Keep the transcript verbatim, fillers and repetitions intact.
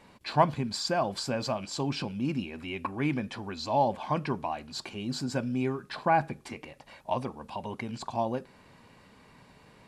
Trump himself says on social media the agreement to resolve Hunter Biden's case is a mere traffic ticket. Other Republicans call it